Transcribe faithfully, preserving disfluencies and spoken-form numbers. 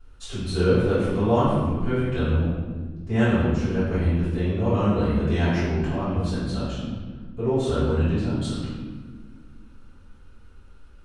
It's to observe that for the life of a perfect animal, the animal should apprehend a thing not only at the actual time of sensation, but also when it is absent.